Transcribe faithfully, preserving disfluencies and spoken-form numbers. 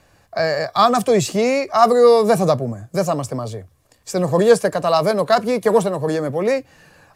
Ε, αν αυτό ισχύει, αύριο δεν θα τα πούμε. Δεν θα είμαστε μαζί. Στενοχωριέστε, καταλαβαίνω κάποιοι, και εγώ στενοχωριέμαι πολύ.